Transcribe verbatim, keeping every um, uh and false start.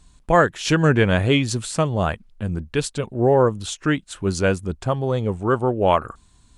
Park shimmered in a haze of sunlight, and the distant roar of the streets was as the tumbling of river water.